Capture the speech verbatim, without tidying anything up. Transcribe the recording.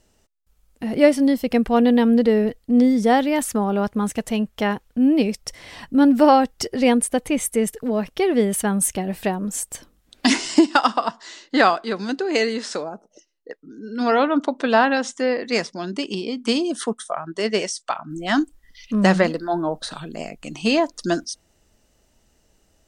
Jag är så nyfiken på, nu nämnde du nya resmål och att man ska tänka nytt. Men vart rent statistiskt åker vi svenskar främst? ja, ja jo, men då är det ju så att några av de populäraste resmålen, det är, det är fortfarande det är Spanien. Mm. Där väldigt många också har lägenhet, men